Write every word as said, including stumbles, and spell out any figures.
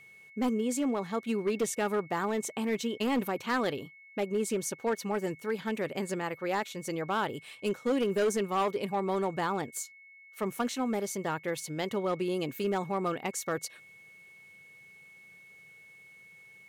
Magnesium will help you rediscover balance, energy, and vitality. Magnesium supports more than three hundred enzymatic reactions in your body, including those involved in hormonal balance. From functional medicine doctors to mental well-being and female hormone experts,